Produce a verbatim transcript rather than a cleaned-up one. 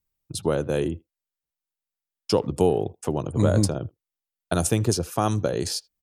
is where they drop the ball, for want of a better mm-hmm. term. And I think as a fan base,